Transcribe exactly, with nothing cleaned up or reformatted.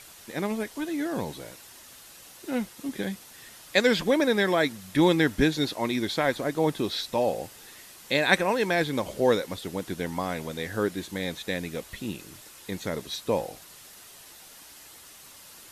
And I was like, where are the urinals at? Oh, okay. And there's women in there, like, doing their business on either side. So I go into a stall, and I can only imagine the horror that must have went through their mind when they heard this man standing up peeing inside of a stall.